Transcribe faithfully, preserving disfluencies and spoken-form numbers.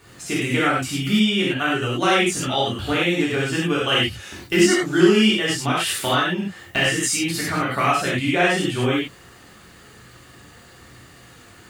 see, they get on T V and under the lights and all the planning that goes into it. Like, is it really as much fun as it seems to come across? Like, do you guys enjoy